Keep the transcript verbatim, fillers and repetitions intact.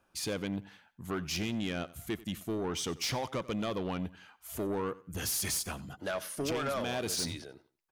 seven, Virginia fifty-four. So chalk up another one for the system. Now four and oh this season.